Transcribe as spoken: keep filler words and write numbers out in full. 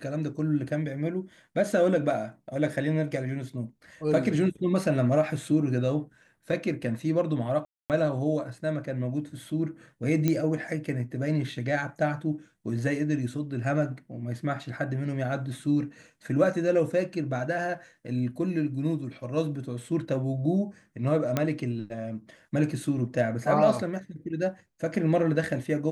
الكلام ده كله اللي كان بيعمله. بس اقول لك بقى، اقول لك خلينا نرجع لجون سنو. قول فاكر لي. جون سنو مثلا لما راح السور كده اهو؟ فاكر كان في برضه معركه عملها وهو اثناء ما كان موجود في السور، وهي دي اول حاجه كانت تبين الشجاعه بتاعته، وازاي قدر يصد الهمج وما يسمحش لحد منهم يعدي السور في الوقت ده. لو فاكر بعدها ال- كل الجنود والحراس بتوع السور توجوه ان هو يبقى ملك ال- ملك السور وبتاع. بس قبل اه. اصلا ما يحصل كل ده، فاكر المره اللي دخل فيها